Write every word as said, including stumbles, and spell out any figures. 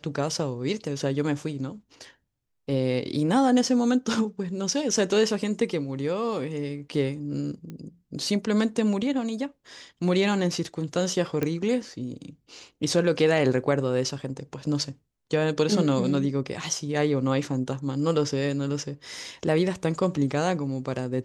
tu casa o irte, o sea, yo me fui, ¿no? Eh, y nada, en ese momento, pues no sé, o sea, toda esa gente que murió, eh, que mm, simplemente murieron y ya, murieron en circunstancias horribles y, y solo queda el recuerdo de esa gente, pues no sé. Yo por eso no, no Ujú. digo que, ah, sí hay o no hay fantasmas, no lo sé, no lo sé. La vida es tan complicada como para